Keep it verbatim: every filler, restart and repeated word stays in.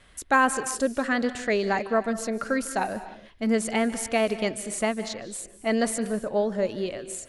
Sparset stood behind a tree like Robinson Crusoe in his ambuscade against the savages, and listened with all her ears.